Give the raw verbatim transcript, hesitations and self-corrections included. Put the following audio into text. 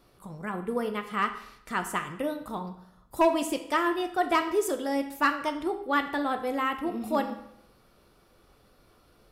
ของเราด้วยนะคะข่าวสารเรื่องของโควิด สิบเก้า เนี่ยก็ดังที่สุดเลยฟังกันทุกวันตลอดเวลาทุกคน